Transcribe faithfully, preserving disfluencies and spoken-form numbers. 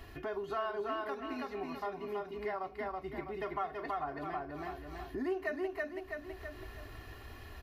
per usare un incantesimo per far dimenticare a tutti che Peter Parker è Spider-Man. L'incantesimo